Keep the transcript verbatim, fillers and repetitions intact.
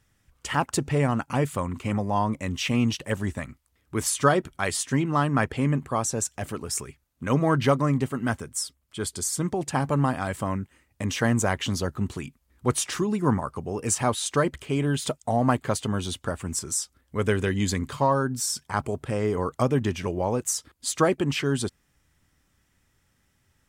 Tap to Pay on iPhone came along and changed everything. With Stripe, I streamlined my payment process effortlessly. No more juggling different methods. Just a simple tap on my iPhone and transactions are complete. What's truly remarkable is how Stripe caters to all my customers' preferences. Whether they're using cards, Apple Pay, or other digital wallets, Stripe ensures a